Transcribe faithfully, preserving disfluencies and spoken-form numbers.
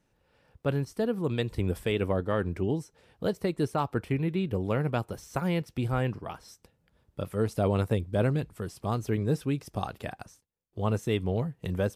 But instead of lamenting the fate of our garden tools, let's take this opportunity to learn about the science behind rust. But first, I want to thank Betterment for sponsoring this week's podcast. Want to save more? Invest